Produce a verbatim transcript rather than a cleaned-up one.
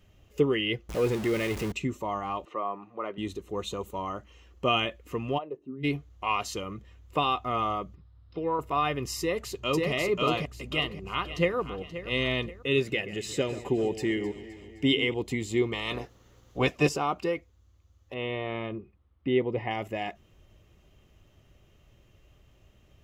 three. I wasn't doing anything too far out from what I've used it for so far. But from one to three, awesome. Five, uh, four, five, and six, okay. Six, but okay. again, okay. Not, again terrible. not terrible. And it is, again, again just so cool to be able to zoom in with this optic and be able to have that